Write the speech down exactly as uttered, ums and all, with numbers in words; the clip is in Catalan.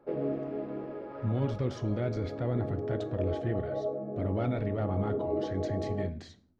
Molts dels soldats estaven afectats per les febres, però van arribar a Bamako sense incidents.